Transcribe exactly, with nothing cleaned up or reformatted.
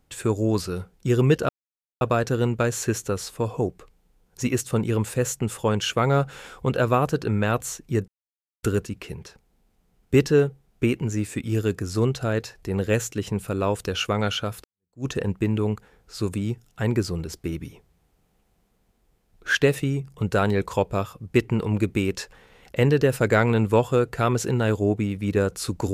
für Rose, ihre Mitarbeiterin bei Sisters for Hope. Sie ist von ihrem festen Freund schwanger und erwartet im März ihr drittes Kind. Bitte beten Sie für ihre Gesundheit, den restlichen Verlauf der Schwangerschaft, gute Entbindung sowie ein gesundes Baby. Steffi und Daniel Kroppach bitten um Gebet. Ende der vergangenen Woche kam es in Nairobi wieder zu großen